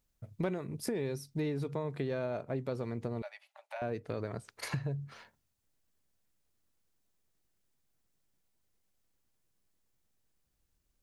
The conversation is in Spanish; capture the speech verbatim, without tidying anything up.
Bueno, sí, es- y supongo que ya ahí vas aumentando la dificultad y todo lo demás.